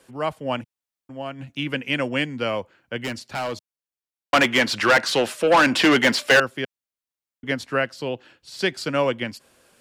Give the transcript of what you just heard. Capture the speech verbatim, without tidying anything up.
rough one. One even in a win though against Taos. One against Drexel. Four and two against Fairfield. Against Drexel. Six and zero against